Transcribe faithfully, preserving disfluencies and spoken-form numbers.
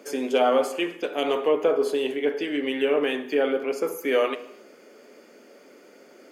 in JavaScript hanno portato significativi miglioramenti alle prestazioni